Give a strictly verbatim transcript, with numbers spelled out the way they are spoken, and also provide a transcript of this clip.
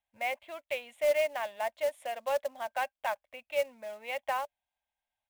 Matthew Teixeira नाल्लाचें सरबत म्हाका ताकतिकेन मेळूं येता?